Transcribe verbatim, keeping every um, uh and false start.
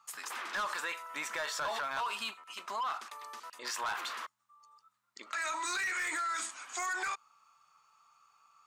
No, because they these guys started oh, showing up. Oh, he he blew up. He just left. He... I am leaving Earth for no.